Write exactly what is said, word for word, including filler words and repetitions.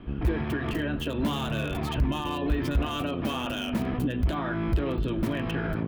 Good for enchiladas, tamales, and adobada. In the dark throes of winter,